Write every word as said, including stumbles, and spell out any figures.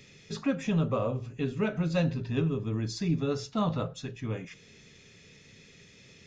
The description above is representative of a receiver startup situation.